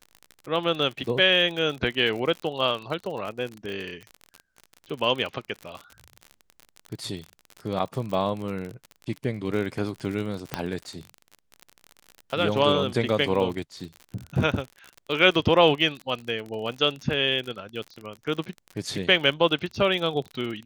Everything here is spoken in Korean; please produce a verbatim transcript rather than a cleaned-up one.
그러면은 빅뱅은 너... 되게 오랫동안 활동을 안 했는데 좀 마음이 아팠겠다. 그치. 그 아픈 마음을 빅뱅 노래를 계속 들으면서 달랬지. 가장 좋아하는 언젠가 빅뱅 돌아오겠지. 어, 그래도 돌아오긴 왔네. 뭐 완전체는 아니었지만 그래도 피, 빅뱅 멤버들 피처링한 곡도 있,